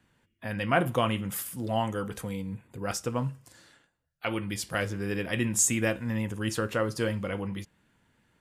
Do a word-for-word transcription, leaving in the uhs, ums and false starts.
and they might have gone even longer between the rest of them. I wouldn't be surprised if they did. I didn't see that in any of the research I was doing, but I wouldn't be.